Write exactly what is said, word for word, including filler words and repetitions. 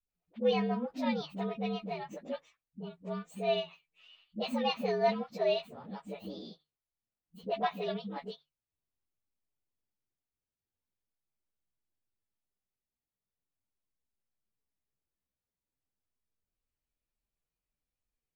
cuidando mucho ni está muy pendiente de nosotros. Entonces, eso me hace dudar mucho de eso. No sé si, si te pase lo mismo a ti.